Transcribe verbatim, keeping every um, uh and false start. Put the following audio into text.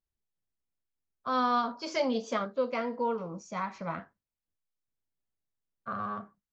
哦，就是你想做干锅龙虾是吧？啊。